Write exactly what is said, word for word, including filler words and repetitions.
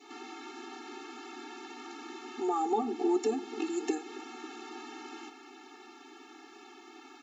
Мама года Лида.